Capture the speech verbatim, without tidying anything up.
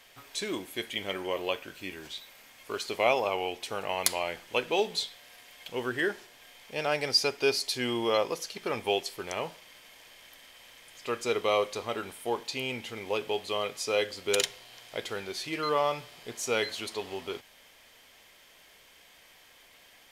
two fifteen hundred watt electric heaters. First of all, I will turn on my light bulbs over here, and I'm going to set this to, uh, let's keep it on volts for now. Starts at about one hundred fourteen, turn the light bulbs on, it sags a bit. I turn this heater on, it sags just a little bit.